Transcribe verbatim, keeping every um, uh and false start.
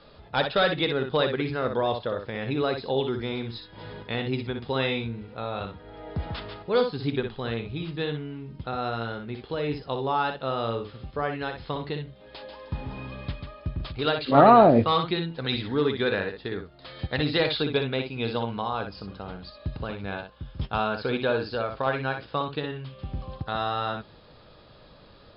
I tried to get him to play, but he's not a Brawl Star fan. He likes older games, and he's been playing... Uh, what else has he been playing? He's been... Um, he plays a lot of Friday Night Funkin'. He likes Friday Night Funkin'. I mean, he's really good at it, too. And he's actually been making his own mods sometimes, playing that. Uh, so he does uh, Friday Night Funkin'. Uh,